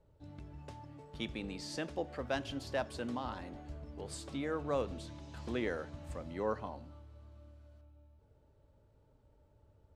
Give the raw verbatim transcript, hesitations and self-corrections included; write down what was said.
Keeping these simple prevention steps in mind will steer rodents clear from your home.